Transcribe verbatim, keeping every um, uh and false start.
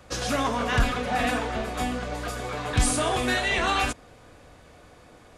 Drawn out hell. So many hearts.